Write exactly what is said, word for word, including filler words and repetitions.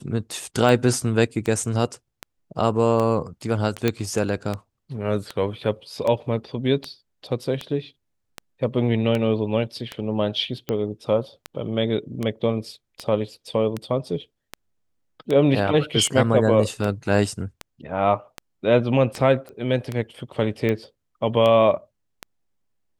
mit drei Bissen weggegessen hat. Aber die waren halt wirklich sehr lecker. Ja, das glaube ich. Ich habe es auch mal probiert, tatsächlich. Ich habe irgendwie neun Euro neunzig für einen normalen Cheeseburger gezahlt. Beim Mag McDonald's zahle ich zwei Euro zwanzig. Die haben nicht Ja, aber gleich das kann geschmeckt, man ja aber nicht vergleichen. ja, also man zahlt im Endeffekt für Qualität. Aber